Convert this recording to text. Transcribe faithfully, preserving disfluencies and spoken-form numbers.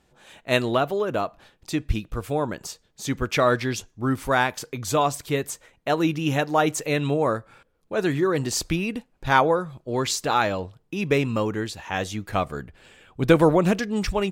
and level it up to peak performance. Superchargers, roof racks, exhaust kits, L E D headlights, and more. Whether you're into speed, power, or style, eBay Motors has you covered. With over one hundred twenty